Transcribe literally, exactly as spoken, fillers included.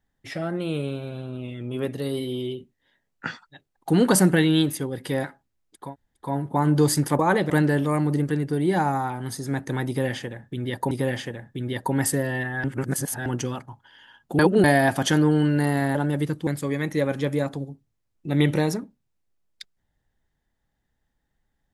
dieci anni mi vedrei comunque sempre all'inizio perché co- con- quando si intraprende per prendere il ramo dell'imprenditoria non si smette mai di crescere, quindi è come, di crescere, quindi è come se come se fosse un giorno. Comunque facendo un, eh, la mia vita attuale, penso ovviamente di aver già avviato la mia impresa